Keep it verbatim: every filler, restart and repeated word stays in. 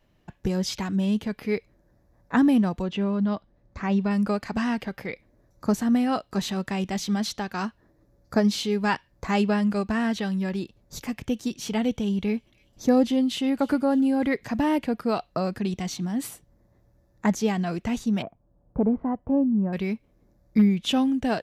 発表した名曲、雨の慕情の台湾語カバー曲、小雨をご紹介いたしましたが、今週は台湾語バージョンより比較的知られている標準中国語によるカバー曲をお送りいたします。アジアの歌姫、テレサ・テンによる雨中的